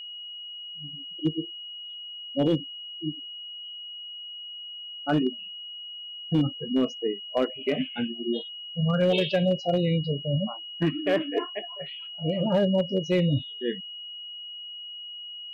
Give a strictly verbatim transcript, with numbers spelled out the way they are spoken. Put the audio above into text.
अरे हाँ जी, नमस्ते नमस्ते। और ठीक है? हाँ जी बढ़िया। हमारे वाले चैनल सारे यही चलते हैं। मतलब सेम है।